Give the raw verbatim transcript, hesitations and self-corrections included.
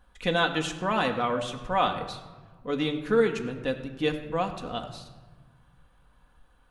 cannot describe our surprise or the encouragement that the gift brought to us.